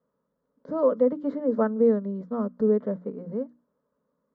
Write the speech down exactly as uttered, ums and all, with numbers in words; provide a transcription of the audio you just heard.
So dedication is one way only, it's not a two way traffic, is it?